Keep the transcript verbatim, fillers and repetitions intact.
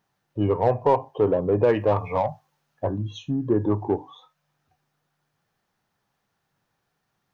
Il remporte la médaille d'argent à l'issue des deux courses.